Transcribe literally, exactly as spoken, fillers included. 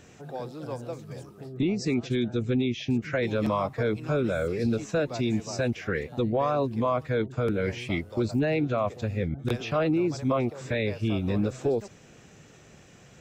causes of the wealth. These include the Venetian trader Marco Polo in the thirteenth century. The wild Marco Polo sheep was named after him. The Chinese monk Fei Hin in the fourth